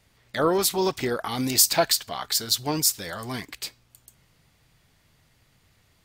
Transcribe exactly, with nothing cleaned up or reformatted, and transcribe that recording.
Arrows will appear on these text boxes once they are linked.